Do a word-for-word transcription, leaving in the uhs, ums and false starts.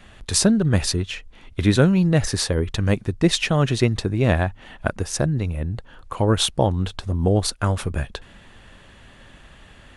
To send a message, it is only necessary to make the discharges into the air at the sending end correspond to the Morse alphabet.